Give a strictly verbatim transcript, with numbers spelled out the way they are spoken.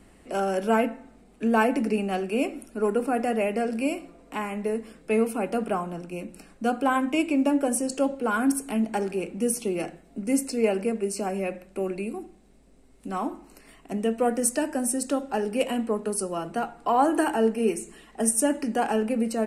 Right light green algae, Rhodophyta red algae, and Bryophyta brown algae. The Plantae kingdom consists of plants and algae. This three, this three algae which I have told you now. And the Protista consists of algae and protozoa. The all the algae except the algae which are